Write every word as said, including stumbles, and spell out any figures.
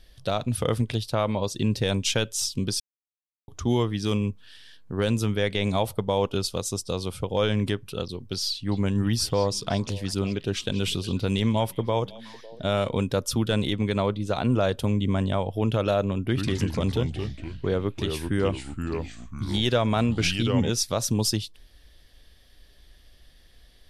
Daten veröffentlicht haben aus internen Chats, ein bisschen Struktur, wie so ein Ransomware-Gang aufgebaut ist, was es da so für Rollen gibt, also bis Human Resource, eigentlich wie so ein mittelständisches Unternehmen aufgebaut. Äh, und dazu dann eben genau diese Anleitungen, die man ja auch runterladen und durchlesen konnte, wo ja wirklich für jedermann beschrieben ist, was muss ich